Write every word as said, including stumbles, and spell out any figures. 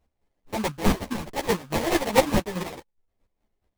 அந்த